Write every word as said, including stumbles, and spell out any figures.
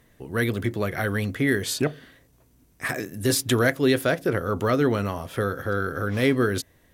regular people like Irene Pierce. Yep. This directly affected her. Her brother went off. Her her her neighbors.